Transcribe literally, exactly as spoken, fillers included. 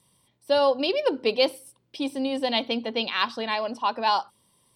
So maybe the biggest piece of news, and I think the thing Ashley and I want to talk about